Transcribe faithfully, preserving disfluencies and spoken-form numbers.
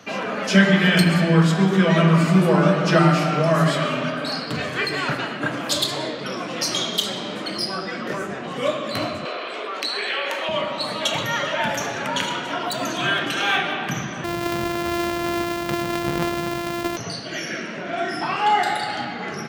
Checking in for Schoolfield number four, Josh Larson.